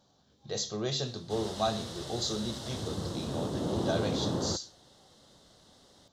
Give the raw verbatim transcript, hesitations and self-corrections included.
Desperation to borrow money will also lead people to ignore the new directions.